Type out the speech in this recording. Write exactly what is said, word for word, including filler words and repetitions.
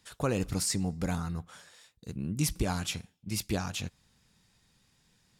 Qual è il prossimo brano? Eh, dispiace, dispiace.